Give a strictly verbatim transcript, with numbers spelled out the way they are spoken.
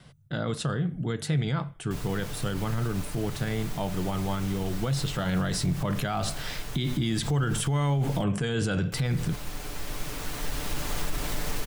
Uh, oh, sorry, we're teaming up to record episode one hundred fourteen of the one one, your West Australian Racing podcast. It is quarter to twelve on Thursday the tenth